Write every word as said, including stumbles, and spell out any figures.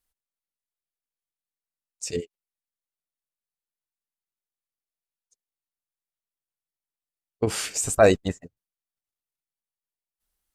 Sí. Uf, esta está difícil.